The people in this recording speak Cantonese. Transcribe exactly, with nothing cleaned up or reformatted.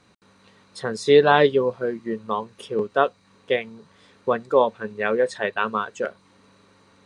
陳師奶要去元朗橋德徑搵個朋友一齊打麻雀